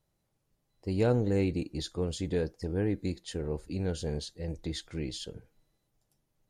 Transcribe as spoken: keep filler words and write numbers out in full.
The young lady is considered the very picture of innocence and discretion.